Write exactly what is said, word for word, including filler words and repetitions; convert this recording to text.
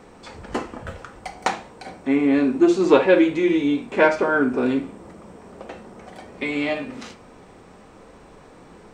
And this is a heavy duty cast iron thing. And